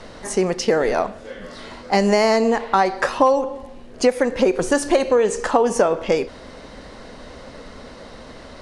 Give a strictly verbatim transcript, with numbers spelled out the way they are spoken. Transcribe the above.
material. And then I coat different papers. This paper is Kozo paper.